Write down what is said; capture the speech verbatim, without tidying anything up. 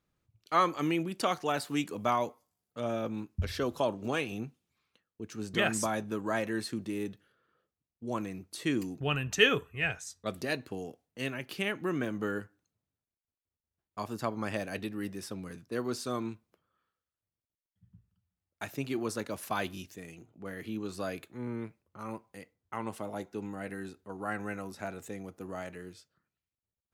Um, I mean, we talked last week about um, a show called Wayne, which was done yes. by the writers who did one and two. One and two, yes. Of Deadpool. And I can't remember off the top of my head. I did read this somewhere. There was some, I think it was like a Feige thing where he was like, mm, I don't I don't know if I like them writers, or Ryan Reynolds had a thing with the writers.